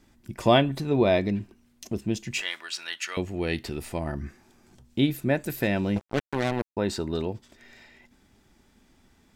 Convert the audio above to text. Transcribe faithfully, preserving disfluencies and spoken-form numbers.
He climbed into the wagon with Mister Chambers, and they drove away to the farm. Eve met the family, went around the place a little,